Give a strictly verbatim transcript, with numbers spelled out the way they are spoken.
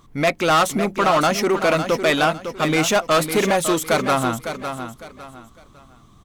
ਮੈਂ ਕਲਾਸ ਨੂੰ ਪੜ੍ਹਾਉਣਾ ਸ਼ੁਰੂ ਕਰਨ ਤੋਂ ਪਹਿਲਾਂ ਹਮੇਸ਼ਾ ਅਸਥਿਰ ਮਹਿਸੂਸ ਕਰਦਾ ਹਾਂ।